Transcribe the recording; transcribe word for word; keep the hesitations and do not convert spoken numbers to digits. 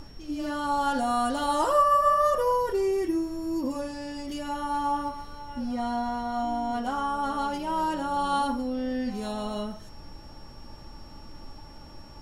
Ja la la du di du hul ja ja la ja la hul ja.